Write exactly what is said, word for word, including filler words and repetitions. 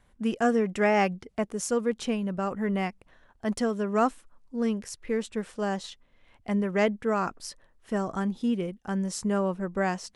The other dragged at the silver chain about her neck until the rough links pierced her flesh, and the red drops fell unheeded on the snow of her breast.